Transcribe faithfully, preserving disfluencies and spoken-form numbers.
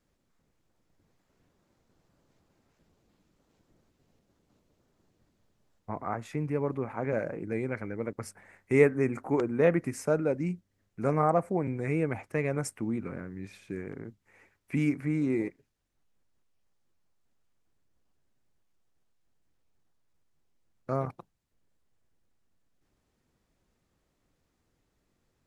اه، عشرين دقيقة برضو حاجة قليلة، خلي بالك. بس هي الكو- لعبة السلة دي اللي أنا أعرفه إن هي محتاجة ناس طويلة، يعني مش في في. اه،